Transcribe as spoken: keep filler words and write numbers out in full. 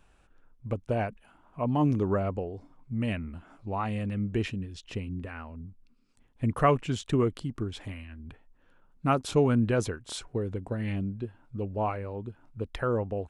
but that, among the rabble, men, lion ambition is chained down, and crouches to a keeper's hand. Not so in deserts, where the grand, the wild, the terrible